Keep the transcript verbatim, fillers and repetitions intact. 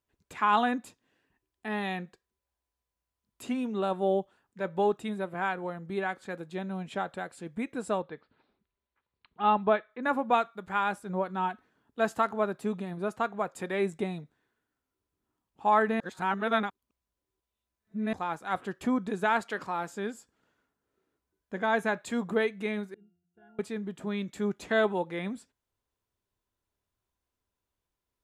talent and team level that both teams have had, where Embiid actually had a genuine shot to actually beat the Celtics. Um, but enough about the past and whatnot. Let's talk about the two games. Let's talk about today's game. Harden, time than class after two disaster classes. The guys had two great games, which in between two terrible games.